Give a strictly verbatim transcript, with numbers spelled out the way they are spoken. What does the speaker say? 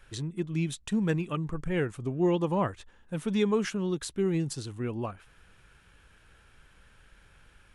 it leaves too many unprepared for the world of art and for the emotional experiences of real life.